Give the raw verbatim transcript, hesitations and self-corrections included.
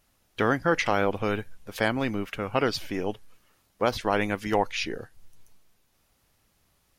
During her childhood, the family moved to Huddersfield, West Riding of Yorkshire.